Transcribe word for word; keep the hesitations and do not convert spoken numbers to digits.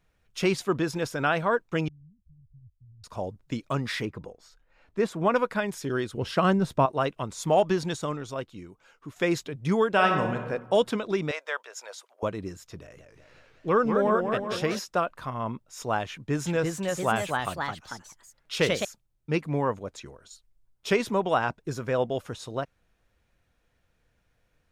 Chase for Business and iHeart bring you it's called The Unshakables. This one-of-a-kind series will shine the spotlight on small business owners like you who faced a do-or-die moment that ultimately made their business what it is today. Learn, Learn more, more at chase.com slash business slash podcast. Chase, Chase, make more of what's yours. Chase mobile app is available for select